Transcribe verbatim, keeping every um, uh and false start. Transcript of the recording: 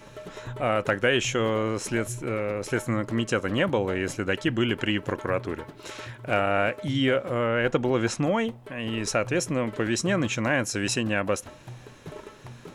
Тогда еще след... Следственного комитета не было, и следаки были при прокуратуре. И это было весной, и, соответственно, по весне начинается весеннее обострение.